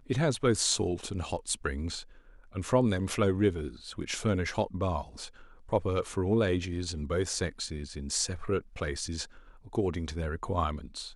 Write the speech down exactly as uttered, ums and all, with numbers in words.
It has both salt and hot springs, and from them flow rivers which furnish hot baths, proper for all ages and both sexes in separate places according to their requirements.